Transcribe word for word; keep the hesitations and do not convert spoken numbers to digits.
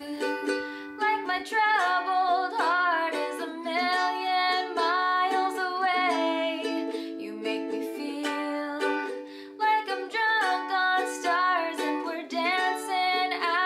like my troubled heart is a million miles away. You make me feel like I'm drunk on stars and we're dancing out.